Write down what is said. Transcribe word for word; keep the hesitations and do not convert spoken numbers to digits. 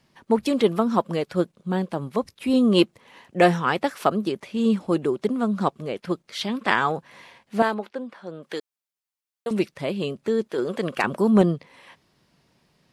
Một chương trình văn học nghệ thuật mang tầm vóc chuyên nghiệp, đòi hỏi tác phẩm dự thi hội đủ tính văn học nghệ thuật sáng tạo và một tinh thần tự trong việc thể hiện tư tưởng tình cảm của mình.